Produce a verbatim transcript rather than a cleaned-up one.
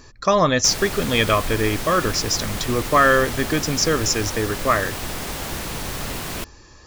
Colonists frequently adopted a barter system to acquire the goods and services they required.